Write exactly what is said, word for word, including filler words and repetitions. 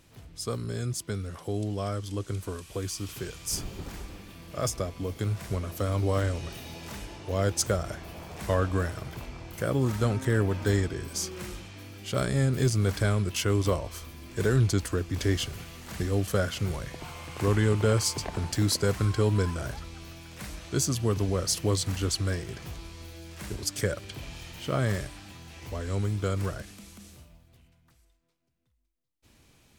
Some men spend their whole lives looking for a place that fits. I stopped looking when I found Wyoming. Wide sky, hard ground, cattle that don't care what day it is. Cheyenne isn't a town that shows off. It earns its reputation, the old-fashioned way. Rodeo dust and two-step until midnight. This is where the West wasn't just made. It was kept. Cheyenne, Wyoming done right.